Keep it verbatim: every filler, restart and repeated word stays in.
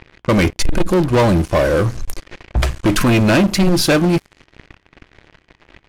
from a typical dwelling fire between nineteen seventy